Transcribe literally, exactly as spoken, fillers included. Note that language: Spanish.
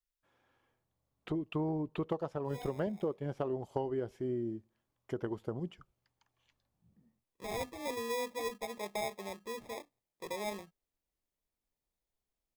¿Tú, tú, tú tocas algún instrumento o tienes algún hobby así que te guste mucho? La verdad es que mi niñez es tan cortada como el tuyo, pero bueno,